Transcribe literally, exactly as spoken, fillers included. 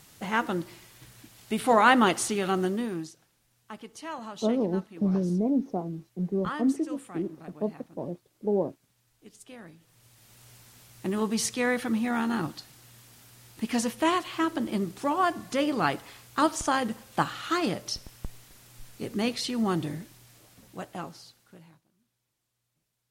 happened before I might see it on the news. I could tell how shaken up he was. Burrows can hear many sounds into a hundred of feet above the forest floor. It's scary. And it will be scary from here on out. Because if that happened in broad daylight outside the Hyatt, it makes you wonder what else